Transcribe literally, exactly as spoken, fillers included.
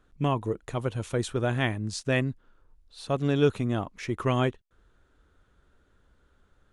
Margaret covered her face with her hands. Then, suddenly looking up, she cried,